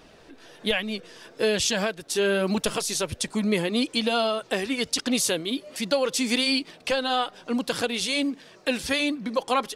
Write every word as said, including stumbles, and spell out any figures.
يعني شهادة متخصصة في التكوين المهني إلى أهلية تقني سامي. في دورة فيفري كان المتخرجين ألفين بمقاربة